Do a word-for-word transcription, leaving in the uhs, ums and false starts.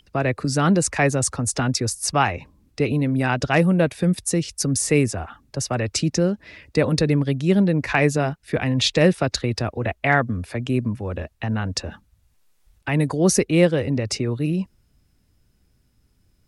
war der Cousin des Kaisers Constantius der Zweite., der ihn im Jahr dreihundertfünfzig zum Caesar, das war der Titel, der unter dem regierenden Kaiser für einen Stellvertreter oder Erben vergeben wurde, ernannte. Eine große Ehre in der Theorie,